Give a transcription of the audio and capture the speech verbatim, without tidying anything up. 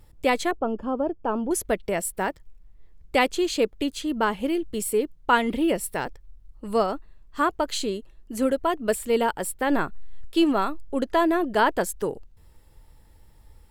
त्याच्या पंखावर तांबूस पट्टे असतात, त्याची शेपटीची बाहेरील पिसे पांढरी असतात व हा पक्षी झुडपात बसलेला असताना किंवा उडताना गात असतो.